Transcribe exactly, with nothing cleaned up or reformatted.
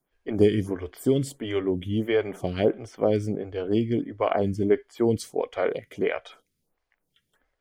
In der Evolutionsbiologie werden Verhaltensweisen in der Regel über einen Selektionsvorteil erklärt.